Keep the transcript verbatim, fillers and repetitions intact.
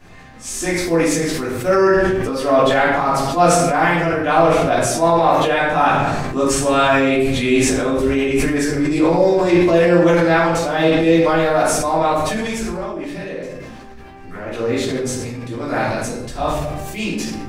six forty-six for third. Those are all jackpots, plus nine hundred dollars for that smallmouth jackpot. Looks like Jason oh three eighty-three is going to be the only player winning that one tonight. Big money on that smallmouth. Two weeks in a row, we've hit it. Congratulations in doing that. That's a tough feat.